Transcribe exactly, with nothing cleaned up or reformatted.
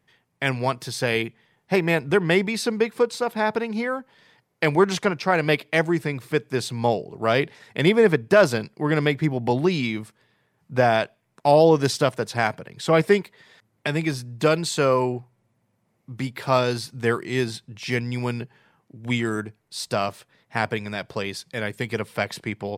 and want to say, hey, man, there may be some Bigfoot stuff happening here, and we're just going to try to make everything fit this mold, right? And even if it doesn't, we're going to make people believe that all of this stuff that's happening. So I think I think it's done so because there is genuine weird stuff happening in that place, and I think it affects people.